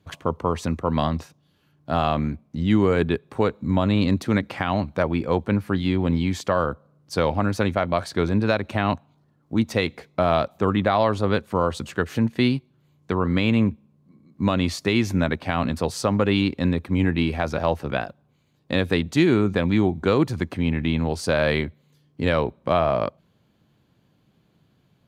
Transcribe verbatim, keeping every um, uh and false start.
per person per month. Um, you would put money into an account that we open for you when you start. So one hundred seventy-five bucks goes into that account. We take uh, thirty dollars of it for our subscription fee. The remaining money stays in that account until somebody in the community has a health event. And if they do, then we will go to the community and we'll say, you know, uh,